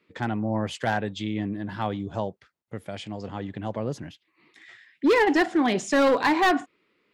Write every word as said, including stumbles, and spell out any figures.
kind of more strategy and, and how you help professionals and how you can help our listeners. Yeah, definitely. So I have